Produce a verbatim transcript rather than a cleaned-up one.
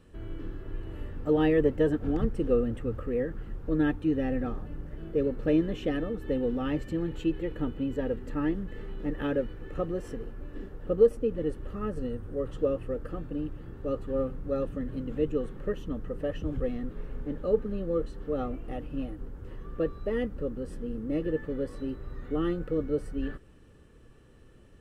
A liar that doesn't want to go into a career will not do that at all. They will play in the shadows. They will lie, steal, and cheat their companies out of time and out of publicity. Publicity that is positive works well for a company, works well for an individual's personal, professional brand, and openly works well at hand. But bad publicity, negative publicity, lying publicity,